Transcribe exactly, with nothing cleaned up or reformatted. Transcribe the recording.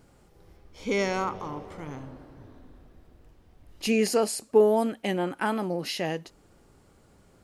Hear our prayer. Jesus born in an animal shed,